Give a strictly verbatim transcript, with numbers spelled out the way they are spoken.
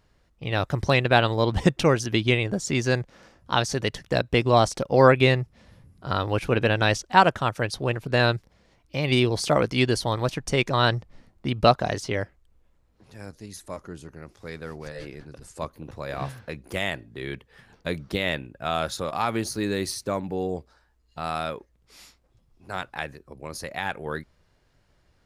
you know, complained about them a little bit towards the beginning of the season. Obviously, they took that big loss to Oregon, um, which would have been a nice out-of-conference win for them. Andy, we'll start with you this one. What's your take on the Buckeyes here? Yeah, these fuckers are going to play their way into the fucking playoff again, dude. Again. Uh, so, obviously, they stumble. Uh, not, at, I want to say at Oregon.